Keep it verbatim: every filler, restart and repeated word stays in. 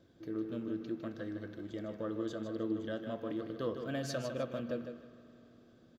ખેડૂતનું મૃત્યુ પણ થયું હતું, જેનો પડઘો સમગ્ર ગુજરાતમાં પડ્યો હતો અને સમગ્ર પંથક